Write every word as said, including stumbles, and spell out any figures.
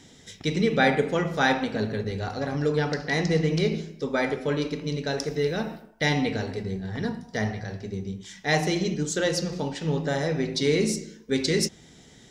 कितनी, by default five निकाल कर देगा। अगर हम लोग यहाँ पर टेन दे देंगे तो बाय डिफॉल्ट ये कितनी निकाल के देगा, टेन निकाल के देगा, है ना, टेन निकाल के दे दी। ऐसे ही दूसरा इसमें फंक्शन होता है विच इज विच इज